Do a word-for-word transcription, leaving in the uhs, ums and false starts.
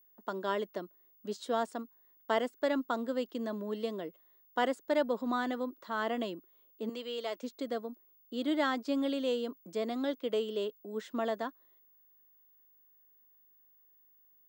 പങ്കാളിത്തം, വിശ്വാസം, പരസ്പരം പങ്കുവയ്ക്കുന്ന മൂല്യങ്ങൾ, പരസ്പര ബഹുമാനവും ധാരണയും എന്നിവയിലധിഷ്ഠിതവും ഇരു രാജ്യങ്ങളിലെയും ജനങ്ങൾക്കിടയിലെ ഊഷ്മളത